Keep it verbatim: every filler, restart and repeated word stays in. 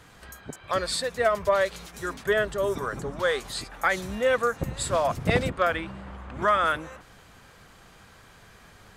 On a sit-down bike, you're bent over at the waist. I never saw anybody run